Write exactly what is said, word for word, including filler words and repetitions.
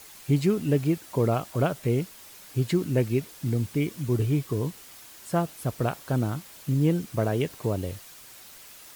ᱦᱤᱡᱩᱜ ᱞᱟᱹᱜᱤᱫ ᱠᱚᱲᱟ ᱚᱲᱟᱜ ᱛᱮ ᱦᱤᱡᱩᱜ ᱞᱟᱹᱜᱤᱫ ᱞᱩᱝᱛᱤ ᱵᱩᱲᱦᱤ ᱠᱚ ᱥᱟᱹᱛ ᱥᱟᱯᱲᱟᱜ ᱠᱟᱱᱟ ᱧᱮᱞ ᱵᱟᱲᱟᱭᱮᱫ ᱠᱚᱣᱟᱞᱮ ᱾